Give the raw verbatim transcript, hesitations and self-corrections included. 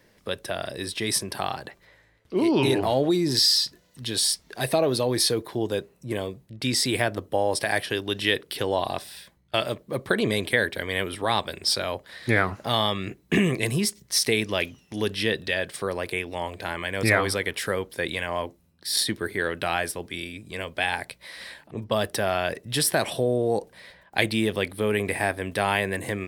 but uh, is Jason Todd. Ooh. It, it always just, I thought it was always so cool that, you know, D C had the balls to actually legit kill off a, a pretty main character. I mean, it was Robin. So, yeah. Um, and he's stayed like legit dead for like a long time. I know it's yeah. always like a trope that, you know, a superhero dies, they'll be, you know, back. But uh, just that whole idea of like voting to have him die and then him